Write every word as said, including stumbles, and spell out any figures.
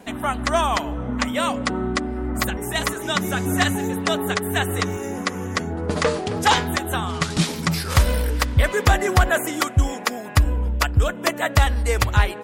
Like Frank Rowe, yo. Success is not success if it's not successive. Chance it on. Everybody wanna see you do good, but not better than them. I